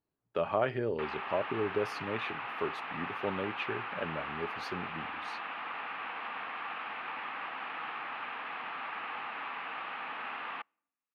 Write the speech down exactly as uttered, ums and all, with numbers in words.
The high hill is a popular destination for its beautiful nature and magnificent views.